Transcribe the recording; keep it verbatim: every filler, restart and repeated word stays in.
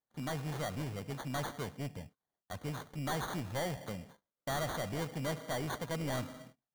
que mais visualizem, aqueles que mais se preocupem, aqueles que mais se voltam para saber como é que o país está caminhando.